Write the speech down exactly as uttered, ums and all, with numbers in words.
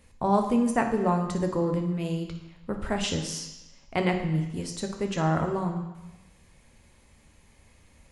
All things that belonged to the Golden Maid were precious, and Epimetheus took the jar along.